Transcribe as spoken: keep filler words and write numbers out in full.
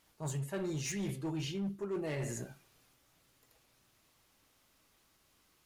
dans une famille juive d'origine polonaise.